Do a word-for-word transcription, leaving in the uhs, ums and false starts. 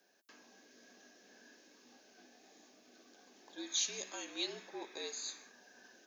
включи аминку с